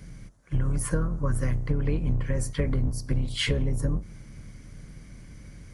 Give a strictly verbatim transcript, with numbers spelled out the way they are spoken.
Louisa was actively interested in spiritualism.